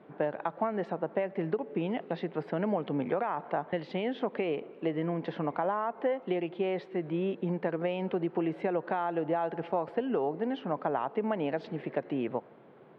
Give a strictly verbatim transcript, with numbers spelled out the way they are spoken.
A quando è stato aperto il drop-in la situazione è molto migliorata, nel senso che le denunce sono calate, le richieste di intervento di polizia locale o di altre forze dell'ordine sono calate in maniera significativa.